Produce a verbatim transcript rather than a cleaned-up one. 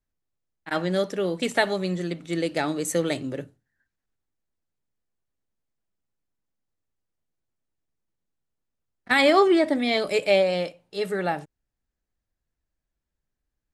Ah, ouvindo outro. O que estava ouvindo de, de legal? Vamos ver se eu lembro. Ah, eu ouvia também é, é, Ever Lavigne.